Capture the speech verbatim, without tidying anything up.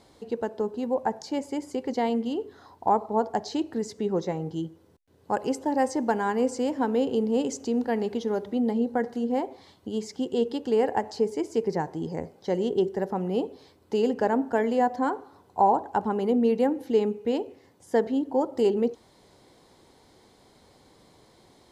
के पत्तों की वो अच्छे से सिक जाएंगी और बहुत अच्छी क्रिस्पी हो जाएंगी। और इस तरह से बनाने से हमें इन्हें स्टीम करने की ज़रूरत भी नहीं पड़ती है, इसकी एक एक लेयर अच्छे से सिक जाती है। चलिए, एक तरफ हमने तेल गरम कर लिया था और अब हम इन्हें मीडियम फ्लेम पे सभी को तेल में